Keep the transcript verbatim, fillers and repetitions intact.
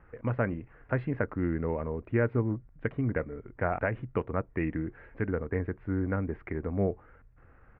まさに最新作のあの Tears of the Kingdom が大ヒットとなっているゼルダの伝説なんですけれども、